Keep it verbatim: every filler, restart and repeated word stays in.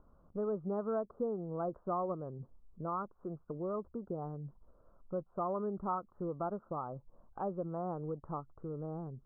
There was never a king like Solomon, not since the world began. But Solomon talked to a butterfly as a man would talk to a man.